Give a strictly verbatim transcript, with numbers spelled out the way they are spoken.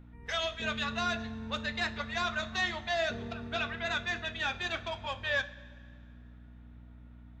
Quer ouvir a verdade? Você quer que eu me abra? Eu tenho medo. Pela primeira vez na minha vida eu estou com medo.